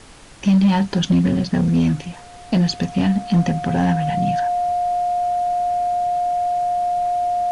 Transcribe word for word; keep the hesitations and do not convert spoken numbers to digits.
Tiene altos niveles de audiencia, en especial en temporada veraniega.